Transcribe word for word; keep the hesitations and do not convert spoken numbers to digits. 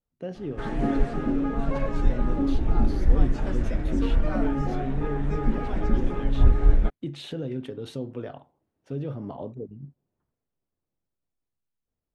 但是有时候就是它才是在那吃辣，所以才会想去吃辣，但是又又不想去吃，一吃了又觉得受不了，所以就很矛盾。